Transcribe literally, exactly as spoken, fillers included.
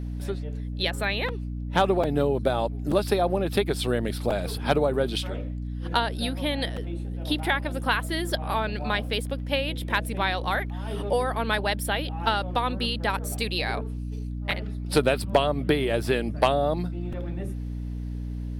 So, yes, I am. How do I know about, let's say I want to take a ceramics class. How do I register? Uh, you can keep track of the classes on my Facebook page, Patsy Weil Art, or on my website, uh, bomb b dot studio. And so that's Bomb B, as in bomb?